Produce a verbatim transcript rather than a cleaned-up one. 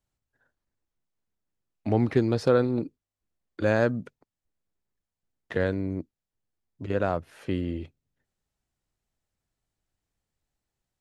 ممكن مثلا لاعب كان بيلعب في